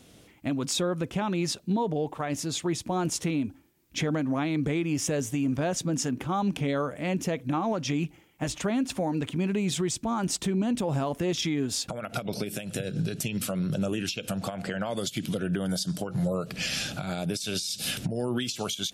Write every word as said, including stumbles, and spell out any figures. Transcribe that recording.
and would serve the county's mobile crisis response team. Chairman Ryan Beatty says the investments in CommCare and technology has transformed the community's response to mental health issues. I want to publicly thank the, the team from and the leadership from CommCare and all those people that are doing this important work. Uh, this is more resources